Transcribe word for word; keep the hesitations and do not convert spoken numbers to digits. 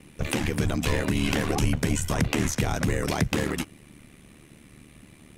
I think of it, I'm very, verily based like this, God rare like rarity.